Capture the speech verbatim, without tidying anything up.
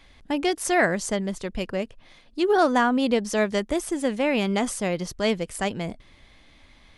"My good sir," said Mister Pickwick, "you will allow me to observe that this is a very unnecessary display of excitement."